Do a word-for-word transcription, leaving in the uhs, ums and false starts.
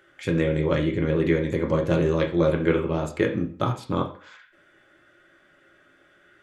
And the only way you can really do anything about that is like let him go to the basket, and that's not